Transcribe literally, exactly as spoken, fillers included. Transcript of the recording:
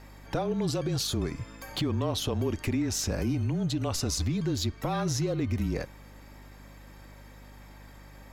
Tal nos abençoe, que o nosso amor cresça e inunde nossas vidas de paz e alegria.